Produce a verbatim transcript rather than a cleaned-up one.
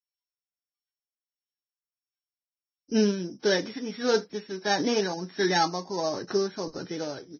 嗯，对，就是你说的就是在内容质量，包括歌手的这个